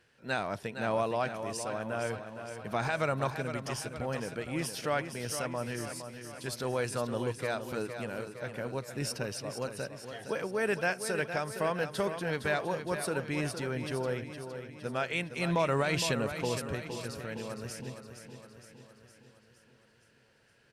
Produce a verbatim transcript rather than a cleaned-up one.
No, I think, no, no I, I like no, this, I like so I know, I know if I have it, I'm not going to be disappointed. But you strike me as someone who's just always on the lookout for, you know, okay, what's this taste like? What's that? Where, where did that sort of come from? And talk to me about what, what sort of beers do you enjoy the most? In, in moderation, of course, people, just for anyone listening.